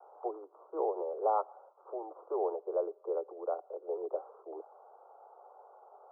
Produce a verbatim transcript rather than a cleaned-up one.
posizione, la funzione che la letteratura è venuta a assumere.